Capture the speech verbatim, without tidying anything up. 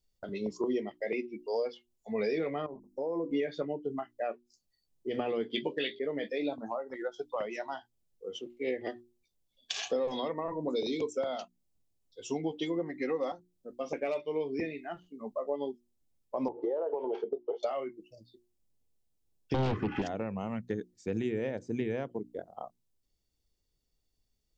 también influye, más carito y todo eso. Como le digo, hermano, todo lo que lleva esa moto es más caro. Y más los equipos que le quiero meter y las mejores que le quiero hacer todavía más. Por eso es que... ¿eh? Pero no, hermano, como le digo, o sea, es un gustico que me quiero dar. No es para sacarla todos los días ni nada, sino para cuando, cuando quiera, cuando me siento pesado y cosas así. Sí, sí, claro, hermano, es que esa es la idea, esa es la idea, porque... Ah,